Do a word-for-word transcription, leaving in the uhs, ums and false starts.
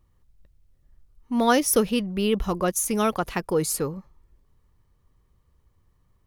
মই শ্বহীদ বীৰ ভগৎ সিঙৰ কথা কৈছো।